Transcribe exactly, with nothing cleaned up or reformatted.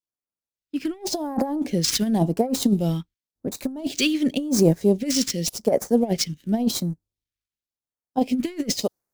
You can also add anchors to a navigation bar, which can make it even easier for your visitors to get to the right information. I can do this for